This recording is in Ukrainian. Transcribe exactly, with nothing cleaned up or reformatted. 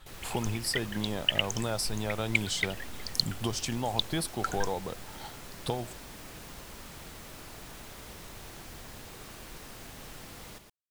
фунгіцидні внесення раніше до щільного тиску хвороби, то